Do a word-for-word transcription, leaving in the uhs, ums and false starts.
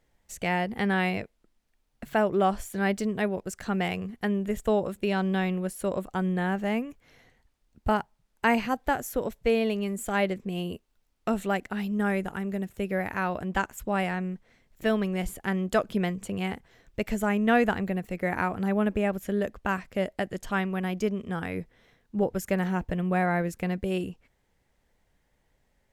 scared and I felt lost and I didn't know what was coming, and the thought of the unknown was sort of unnerving. But I had that sort of feeling inside of me of like, I know that I'm going to figure it out, and that's why I'm filming this and documenting it, because I know that I'm going to figure it out, and I want to be able to look back at, at the time when I didn't know what was going to happen and where I was going to be.